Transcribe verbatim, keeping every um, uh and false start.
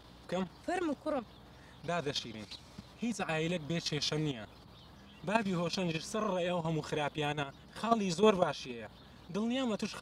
بکەم فەرموو کوڕم دادەشیرین هیچ عایلەک بێ کێشە نییە بابی هۆشەنجر سڕ ڕێ ئەو هەموو خراپیانە خاڵی زۆر باشیەیە دڵنیامە توش